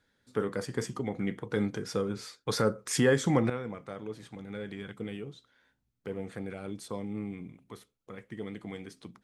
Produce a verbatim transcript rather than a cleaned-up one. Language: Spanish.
pero casi casi como omnipotentes, ¿sabes? O sea, sí hay su manera de matarlos y su manera de lidiar con ellos, pero en general son pues prácticamente como indestructibles.